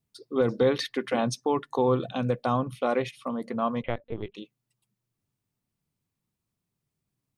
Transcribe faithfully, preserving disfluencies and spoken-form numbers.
were built to transport coal and the town flourished from economic activity.